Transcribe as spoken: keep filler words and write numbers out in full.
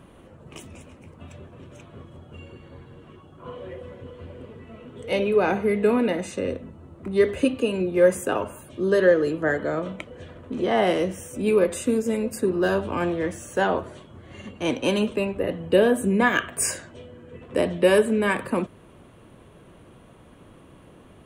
And you out here doing that shit. You're picking yourself, literally, Virgo. Yes, you are choosing to love on yourself. And anything that does not, that does not come